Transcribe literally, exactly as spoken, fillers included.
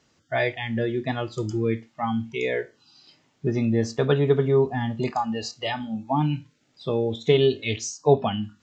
right? And uh, you can also go it from here using this www and click on this demo one. So still it's open.